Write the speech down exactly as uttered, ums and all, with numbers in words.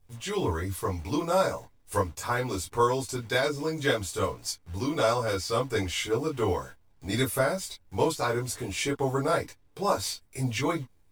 Jewelry from Blue Nile. From timeless pearls to dazzling gemstones, Blue Nile has something she'll adore. Need it fast? Most items can ship overnight. Plus, enjoy